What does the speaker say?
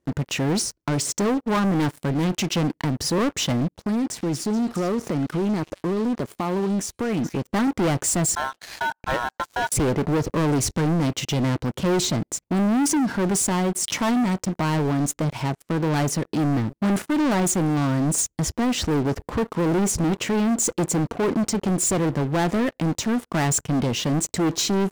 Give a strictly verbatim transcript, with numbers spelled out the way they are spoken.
temperatures are still warm enough for nitrogen absorption, plants resume growth and green up early the following spring without the excess associated with early spring nitrogen applications. When using herbicides, try not to buy ones that have fertilizer in them. When fertilizing lawns, especially with quick-release nutrients, it's important to consider the weather and turf grass conditions to achieve